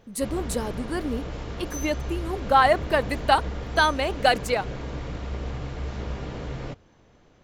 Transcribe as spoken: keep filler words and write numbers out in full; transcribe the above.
ਜਦੋਂ ਜਾਦੂਗਰ ਨੇ ਇੱਕ ਵਿਅਕਤੀ ਨੂੰ ਗਾਇਬ ਕਰ ਦਿੱਤਾ ਤਾਂ ਮੈਂ ਗਰਜਿਆ।